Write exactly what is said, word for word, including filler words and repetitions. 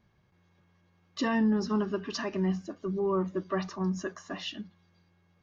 Joan was one of the protagonists of the War of the Breton Succession.